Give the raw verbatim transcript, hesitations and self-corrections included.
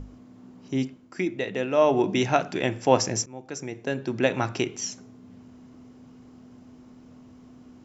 He quipped that the law would be hard to enforce and smokers may turn to black markets